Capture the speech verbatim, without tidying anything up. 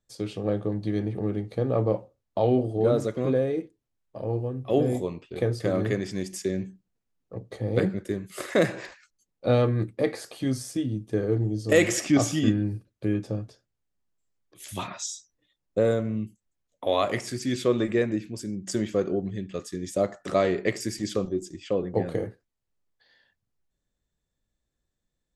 zwischen reinkommen, die wir nicht unbedingt kennen, aber Ja, sag mal. Auronplay, Auronplay, Auronplay. kennst du Keine Ahnung, kenne den? ich nicht. Zehn. Weg Okay. mit dem. Ähm, X Q C, der irgendwie so ein X Q C. Affenbild hat. Was? Ähm, oh, X Q C ist schon Legende. Ich muss ihn ziemlich weit oben hin platzieren. Ich sag drei. X Q C ist schon witzig. Ich schau den gerne. Okay.